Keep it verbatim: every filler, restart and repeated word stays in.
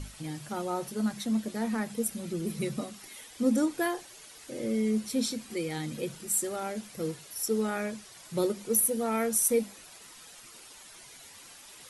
Yani kahvaltıdan akşama kadar herkes noodle yiyor. Noodle da e, çeşitli, yani etlisi var, tavuklusu var, balıklısı var, seb